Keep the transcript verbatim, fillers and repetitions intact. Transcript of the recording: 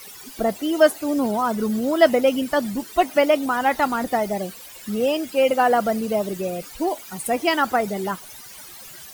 ಪ್ರತಿ ವಸ್ತುನೂ ಅದ್ರ ಮೂಲ ಬೆಲೆಗಿಂತ ದುಪ್ಪಟ್ಟು ಬೆಲೆಗೆ ಮಾರಾಟ ಮಾಡ್ತಾ ಇದ್ದಾರೆ. ಏನ್ ಕೇಡ್ಗಾಲ ಬಂದಿದೆ ಅವ್ರಿಗೆ. ಥೂ, ಅಸಹ್ಯನಪ್ಪ ಇದೆಲ್ಲ.